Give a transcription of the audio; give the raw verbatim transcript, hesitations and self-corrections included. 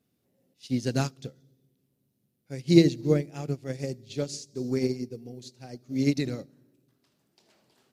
She's a doctor. Her hair is growing out of her head just the way the Most High created her.